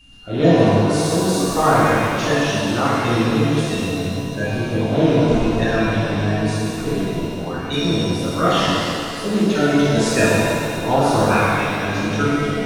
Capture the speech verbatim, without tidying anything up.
Again, this is so surprising that Chechen is not getting interested in him, that he can only lead down to the men's creating or ignorance of Russian, so he turned to the skeleton, also acting as interpreter.